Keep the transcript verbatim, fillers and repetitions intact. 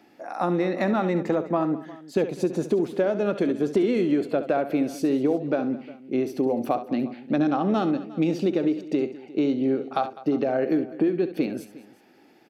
En anledning till att man söker sig till storstäder naturligtvis, det är ju just att där finns jobben i stor omfattning. Men en annan, minst lika viktig, är ju att det där utbudet finns.